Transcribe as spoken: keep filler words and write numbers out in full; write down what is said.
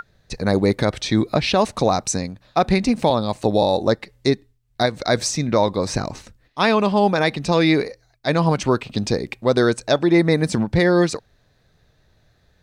and I wake up to a shelf collapsing, a painting falling off the wall. Like it, I've I've seen it all go south. I own a home, and I can tell you, I know how much work it can take, whether it's everyday maintenance and repairs